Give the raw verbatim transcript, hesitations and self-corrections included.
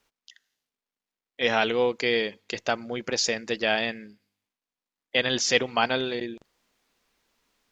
Es algo que, que está muy presente ya en, en el ser humano. el- el-